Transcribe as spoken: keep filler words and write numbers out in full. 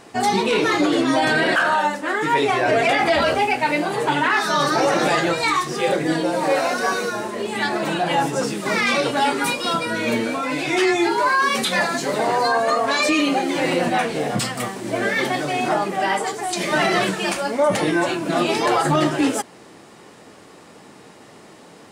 Quique, y felicidades. Ahorita que acabemos los abrazos. Sí.